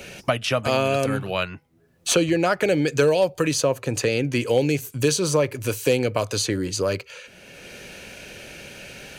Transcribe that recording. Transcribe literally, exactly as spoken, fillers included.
by jumping um, to the third one? So you're not going to – they're all pretty self-contained. The only – this is like the thing about the series. Like